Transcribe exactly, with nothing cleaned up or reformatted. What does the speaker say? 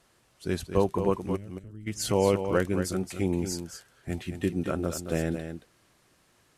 They spoke about married sword, dragons, and kings, and he didn't understand.